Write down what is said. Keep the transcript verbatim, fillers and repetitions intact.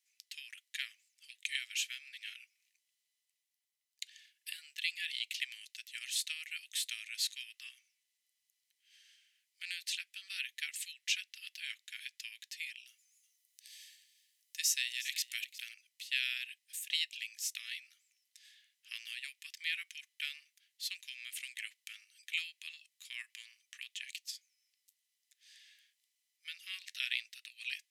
torka och översvämningar. Ändringar i klimatet gör större och större skada. Men utsläppen verkar fortsätta att öka ett tag till. Det säger experten Pierre Friedlingstein. Han har jobbat med rapporten som kommer från gruppen Global Carbon Project. Men allt är inte dåligt.